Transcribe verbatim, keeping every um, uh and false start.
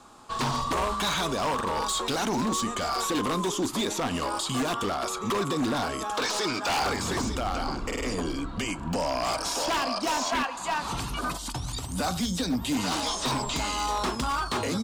Caja de Ahorros, Claro Música, celebrando sus diez años, y Atlas Golden Light presenta, presenta el Big Boss. Daddy Yankee. En